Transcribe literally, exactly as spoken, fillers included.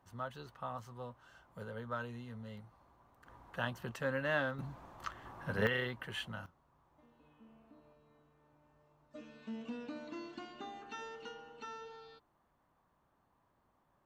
as much as possible with everybody that you meet. Thanks for tuning in. Hare Krishna.